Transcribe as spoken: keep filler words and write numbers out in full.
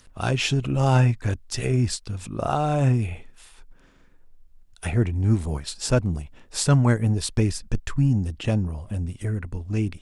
I should like a taste of life. I heard a new voice suddenly, somewhere in the space between the general and the irritable lady.